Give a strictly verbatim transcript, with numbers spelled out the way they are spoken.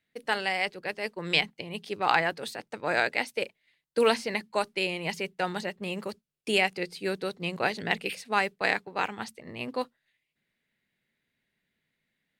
tälleen etukäteen kun miettii, niin kiva ajatus, että voi oikeasti tulla sinne kotiin ja sitten tommoset niinku tietyt jutut, niinku esimerkiksi vaippoja, kun varmasti niinku